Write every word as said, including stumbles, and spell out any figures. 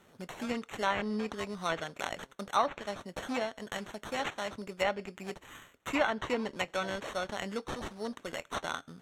mit vielen kleinen, niedrigen Häusern gleicht. Und ausgerechnet hier, in einem verkehrsreichen Gewerbegebiet, Tür an Tür mit McDonald's, sollte ein Luxus-Wohnprojekt starten.